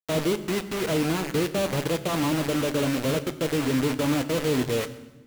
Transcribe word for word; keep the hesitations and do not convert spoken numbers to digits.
ಅದು ಪಿಸಿಐನ ಡೇಟಾ ಭದ್ರತಾ ಮಾನದಂಡಗಳನ್ನು ಬಳಸುತ್ತದೆ ಎಂದು ಜೊಮ್ಯಾಟೊ ಹೇಳಿದೆ.